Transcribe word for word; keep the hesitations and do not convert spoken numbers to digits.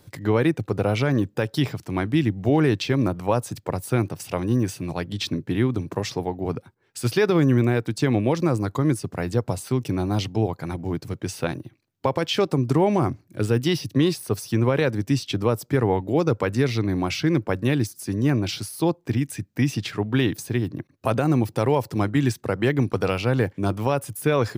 говорит о подорожании таких автомобилей более чем на двадцать процентов в сравнении с аналогичным периодом прошлого года. С исследованиями на эту тему можно ознакомиться, пройдя по ссылке на наш блог, она будет в описании. По подсчетам Дрома, за десять месяцев с января две тысячи двадцать первого года подержанные машины поднялись в цене на шестьсот тридцать тысяч рублей в среднем. По данным автору, автомобили с пробегом подорожали на двадцать целых